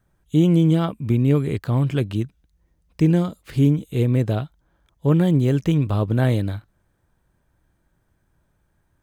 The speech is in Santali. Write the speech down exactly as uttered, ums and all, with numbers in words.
ᱤᱧ ᱤᱧᱟᱹᱜ ᱵᱤᱱᱤᱭᱳᱜ ᱮᱠᱟᱣᱩᱱᱴ ᱞᱟᱹᱜᱤᱫ ᱛᱤᱱᱟᱹᱜ ᱯᱷᱤᱧ ᱮᱢ ᱮᱫᱟ ᱚᱱᱟ ᱧᱮᱞᱛᱮᱧ ᱵᱷᱟᱵᱽᱱᱟ ᱮᱱᱟ ᱾